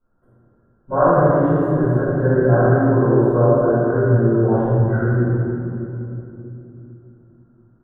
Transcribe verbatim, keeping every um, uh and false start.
Modifications to the secondary battery were also outside the purview of the Washington Treaty.